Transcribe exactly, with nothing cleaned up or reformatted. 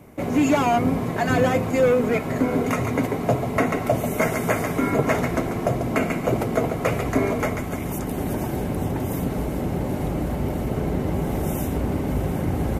The yarn, and I like the old Rick.